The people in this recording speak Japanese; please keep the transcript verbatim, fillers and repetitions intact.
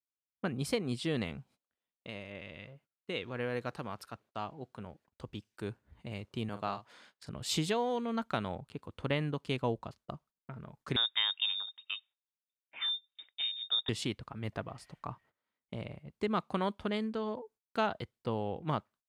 まあ、にせんにじゅうねん、えー、で我々が多分扱った多くのトピック、えー、っていうのがその市場の中の結構トレンド系が多かった。あのクリプト シー とかメタバースとか、えー、でまあこのトレンドがえっとまあ